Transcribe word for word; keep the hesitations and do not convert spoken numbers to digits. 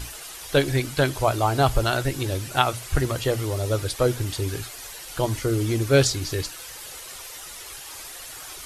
don't think don't quite line up. And I think, you know, out of pretty much everyone I've ever spoken to that's gone through a university system,